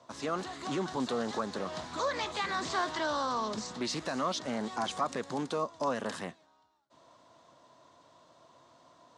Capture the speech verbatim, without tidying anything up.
y un punto de encuentro. ¡Únete a nosotros! Visítanos en asfape punto org.